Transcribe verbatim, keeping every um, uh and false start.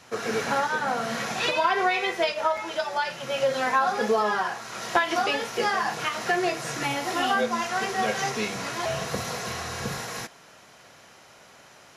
Oh. So why did Raymond say, hope we don't like anything in our house to blow up? I'm just being stupid. How come it's smoking? Next steam.